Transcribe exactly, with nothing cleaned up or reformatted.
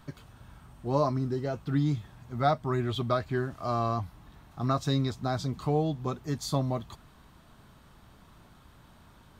Well, I mean, they got three evaporators back here. Uh, I'm not saying it's nice and cold, but it's somewhat cold.